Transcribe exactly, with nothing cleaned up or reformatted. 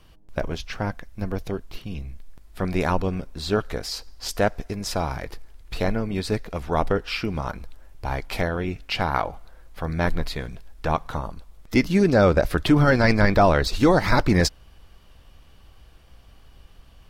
That was track number thirteen, from the album Zirkus, Step Inside, piano music of Robert Schumann, by Carrie Chow, from Magnatune dot com. Did you know that for two hundred ninety-nine dollars, your happiness